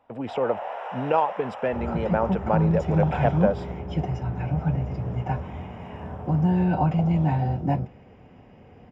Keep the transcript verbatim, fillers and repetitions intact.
Have we sort of not been spending the amount of money that would have kept us? 휴대전화로 보내드립니다. 오늘 어린이날 남